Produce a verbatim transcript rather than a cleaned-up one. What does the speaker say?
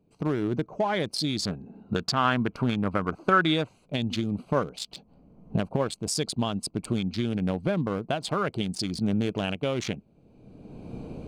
through the quiet season, the time between November thirtieth and June first. And of course, the six months between June and November, that's hurricane season in the Atlantic Ocean.